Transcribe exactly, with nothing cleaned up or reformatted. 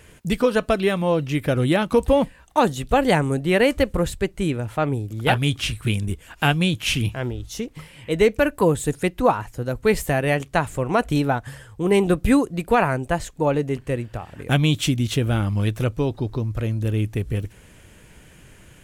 Di cosa parliamo oggi, caro Jacopo? Oggi parliamo di rete prospettiva famiglia. Amici, quindi, amici. Amici, e del percorso effettuato da questa realtà formativa unendo più di quaranta scuole del territorio. Amici, dicevamo, e tra poco comprenderete perché.